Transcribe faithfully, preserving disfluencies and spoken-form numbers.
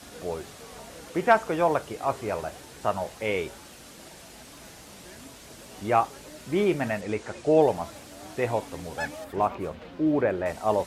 pois. Pitäisikö jollekin asialle sanoa ei? Ja viimeinen, eli kolmas tehottomuuden laki on uudelleen aloittaminen.